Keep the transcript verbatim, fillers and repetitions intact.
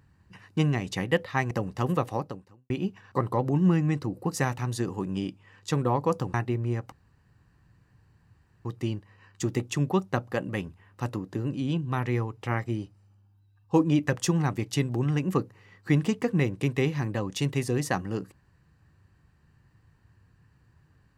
Nhân ngày Trái đất, hai Tổng thống và Phó Tổng thống Mỹ còn có bốn mươi nguyên thủ quốc gia tham dự hội nghị, trong đó có Tổng thống Vladimir Putin, Chủ tịch Trung Quốc Tập Cận Bình và Thủ tướng Ý Mario Draghi. Hội nghị tập trung làm việc trên bốn lĩnh vực, khuyến khích các nền kinh tế hàng đầu trên thế giới giảm lượng